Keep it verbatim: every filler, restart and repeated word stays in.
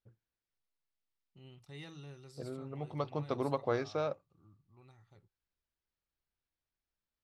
مم. هي اللي لذيذ فيها اللي ان هو ممكن ما تكون الالوان، هي تجربة بصراحه كويسة. لونها حلو.